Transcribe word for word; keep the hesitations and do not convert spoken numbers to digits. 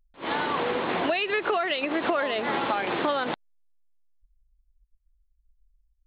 Wait, recording, it's recording. Hold on.